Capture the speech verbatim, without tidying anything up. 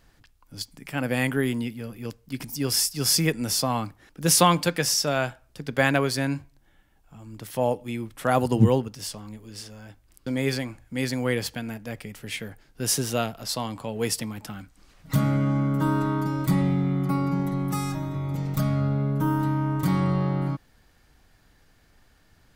It was kind of angry, and you, you'll you'll you can you'll you'll see it in the song. But this song took us uh, took the band I was in. Um, Default, we traveled the world with this song. It was uh, an amazing amazing way to spend that decade for sure. This is uh, a song called "Wasting My Time."